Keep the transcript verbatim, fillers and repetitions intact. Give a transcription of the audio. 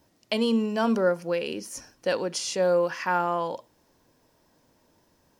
any number of ways that would show how